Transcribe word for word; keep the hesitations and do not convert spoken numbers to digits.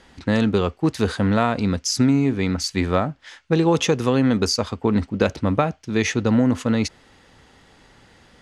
להתנהל ברכות וחמלה עם עצמי ועם הסביבה, ולראות שהדברים הם בסך הכל נקודת מבט, ויש עוד המון אופני